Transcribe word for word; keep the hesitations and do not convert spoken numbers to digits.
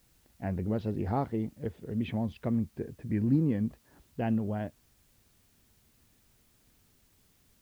And the Gemara says, Ihachi, if Rabbi Shimon is coming to, to be lenient, then when